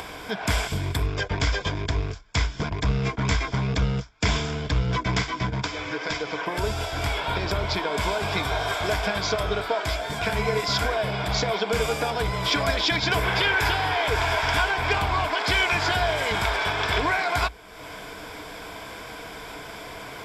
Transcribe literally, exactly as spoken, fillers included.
Defender for Crawley. Here's Otino breaking. Left-hand side of the box. Can he get it square? Sells a bit of a dummy. Surely a shooting opportunity! And a goal opportunity!